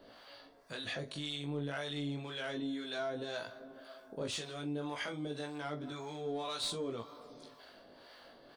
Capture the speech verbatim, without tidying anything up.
الحكيم العليم العلي الأعلى، وأشهد أن محمدًا عبده ورسوله